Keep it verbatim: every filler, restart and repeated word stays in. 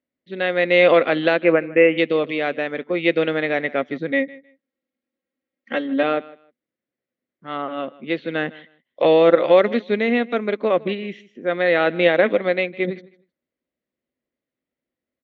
सुना है मैंने, और अल्लाह के बंदे, ये दो अभी याद है मेरे को, ये दोनों मैंने गाने काफी सुने। अल्लाह, हाँ ये सुना है। और और भी सुने हैं पर मेरे को अभी इस समय याद नहीं आ रहा है, पर मैंने इनके भी।